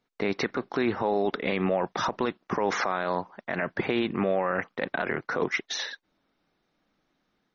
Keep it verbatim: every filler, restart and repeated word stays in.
They typically hold a more public profile and are paid more than other coaches.